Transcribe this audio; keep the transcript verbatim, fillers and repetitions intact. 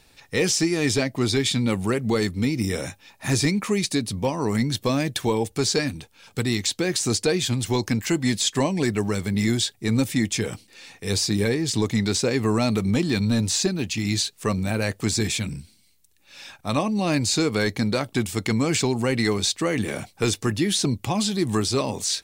S C A's acquisition of Redwave Media has increased its borrowings by twelve percent, but he expects the stations will contribute strongly to revenues in the future. S C A is looking to save around a million in synergies from that acquisition. An online survey conducted for Commercial Radio Australia has produced some positive results.